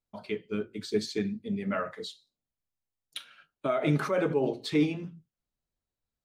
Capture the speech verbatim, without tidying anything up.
market that exists in, in the Americas. Uh, incredible team.